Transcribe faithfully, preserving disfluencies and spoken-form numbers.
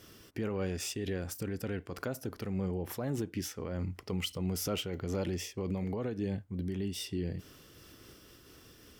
Первая серия Storytel подкаста, которую мы в офлайн записываем, потому что мы с Сашей оказались в одном городе, в Тбилиси.